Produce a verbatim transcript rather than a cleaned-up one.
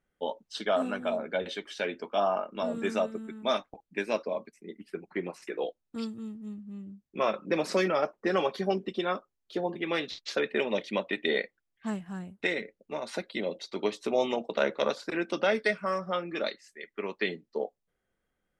違う、なんか外食したりとか、まあデザート食、まあデザートは別にいつでも食いますけど、うんうんうんうん、まあでもそういうのあっての、まあ基本的な、基本的に毎日食べてるものは決まってて、はいはい。で、まあさっきのちょっとご質問の答えからすると、大体半々ぐらいですね、プロテインと